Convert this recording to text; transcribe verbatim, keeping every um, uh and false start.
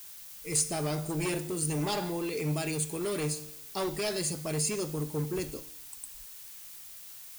Estaban cubiertos de mármol en varios colores, aunque ha desaparecido por completo.